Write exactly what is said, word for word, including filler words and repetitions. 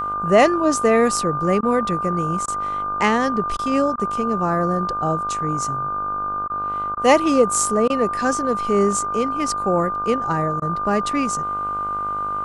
Then was there Sir Blamor de Ganys, and appealed the King of Ireland of treason, that he had slain a cousin of his in his court in Ireland by treason.